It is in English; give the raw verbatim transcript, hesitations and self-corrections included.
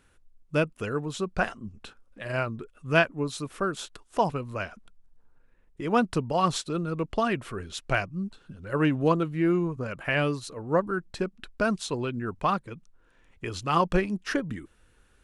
that there was a patent, and that was the first thought of that. He went to Boston and applied for his patent, and every one of you that has a rubber-tipped pencil in your pocket is now paying tribute